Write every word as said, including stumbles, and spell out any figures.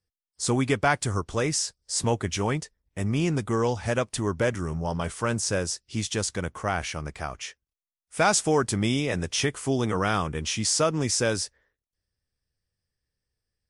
So we get back to her place, smoke a joint, and me and the girl head up to her bedroom while my friend says he's just gonna crash on the couch. Fast forward to me and the chick fooling around, and she suddenly says,